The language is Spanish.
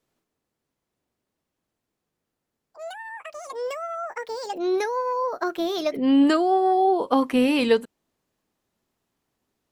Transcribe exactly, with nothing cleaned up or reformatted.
No, ok, lo... No, ok, lo...